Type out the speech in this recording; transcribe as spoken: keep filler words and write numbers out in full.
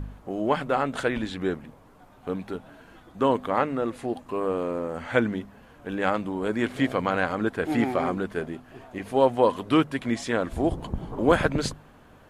وواحدة عند خليل الجبابلي، فهمت؟ دونك عندنا الفوق حلمي اللي عنده هذه الفيفا معناها عملتها فيفا عملتها هذه، يفو افواغ دو تكنيسيان الفوق وواحد مس